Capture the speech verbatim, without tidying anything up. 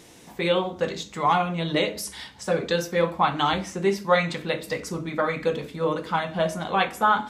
feel that it's dry on your lips, so it does feel quite nice. So this range of lipsticks would be very good if you're the kind of person that likes that.